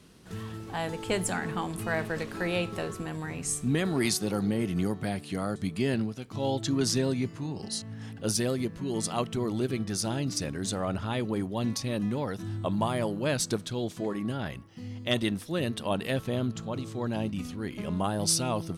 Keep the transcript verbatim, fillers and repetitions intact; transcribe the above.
Uh, the kids aren't home forever to create those memories. Memories that are made in your backyard begin with a call to Azalea Pools. Azalea Pools Outdoor Living Design Centers are on Highway one ten North, a mile west of Toll forty-nine, and in Flint on F M twenty-four ninety-three, a mile south of